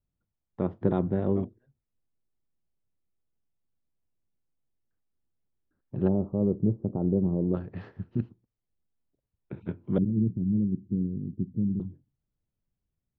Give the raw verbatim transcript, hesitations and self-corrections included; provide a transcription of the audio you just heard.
تعرف تلعب بيها أوي؟ لا خالص، لسه اتعلمها والله. بقالي لسه عمالة بت- بتتكلم.